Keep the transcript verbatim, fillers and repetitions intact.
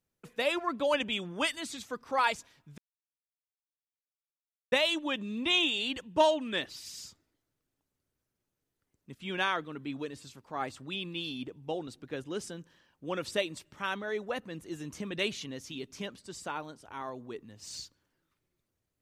if they were going to be witnesses for Christ, they would need boldness. If you and I are going to be witnesses for Christ, we need boldness because, listen, one of Satan's primary weapons is intimidation as he attempts to silence our witness.